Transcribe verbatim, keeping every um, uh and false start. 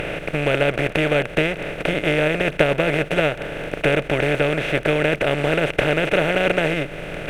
मला भीती वाटते की ए आयने ताबा घेतला तर पुढे जाऊन शिकवण्यात आम्हाला स्थानच राहणार नाही.